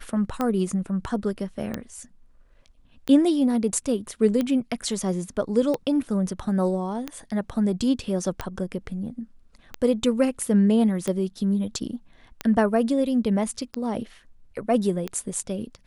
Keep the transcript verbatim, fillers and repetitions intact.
from parties and from public affairs. In the United States, religion exercises but little influence upon the laws and upon the details of public opinion, but it directs the manners of the community, and by regulating domestic life, it regulates the state.